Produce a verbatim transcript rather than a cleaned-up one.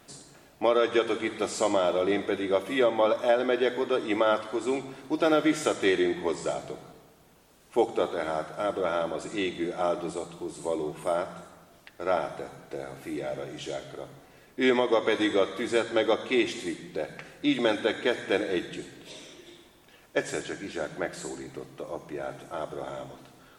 Maradjatok itt a szamárral, én pedig a fiammal elmegyek oda, imádkozunk, utána visszatérünk hozzátok. Fogta tehát Ábrahám az égő áldozathoz való fát, rátette a fiára, Izsákra. Ő maga pedig a tüzet meg a kést vitte, így mentek ketten együtt. Egyszer csak Izsák megszólította apját, Ábrahámot.